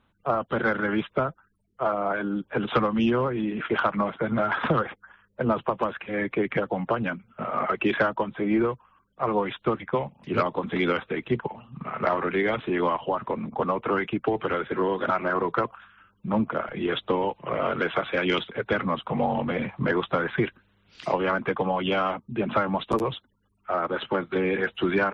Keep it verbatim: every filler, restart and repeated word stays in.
uh, per revista uh, el, el solomillo y fijarnos en, la, ¿sabes? en las papas que, que, que acompañan. Uh, aquí se ha conseguido algo histórico y lo ha conseguido este equipo. La Euroliga se llegó a jugar con, con otro equipo, pero desde luego ganar la Eurocup nunca. Y esto uh, les hace a ellos eternos, como me, me gusta decir. Obviamente, como ya bien sabemos todos, uh, después de estudiar